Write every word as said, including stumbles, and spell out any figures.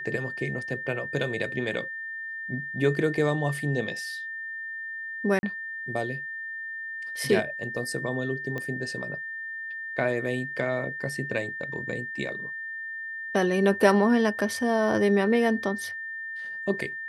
tenemos que irnos temprano. Pero mira, primero, yo creo que vamos a fin de mes, Bueno, ¿vale? sí. Ya, entonces vamos el último fin de semana. Cae veinte, ca- casi treinta, pues veinte y algo. Dale, y nos quedamos en la casa de mi amiga entonces. Ok,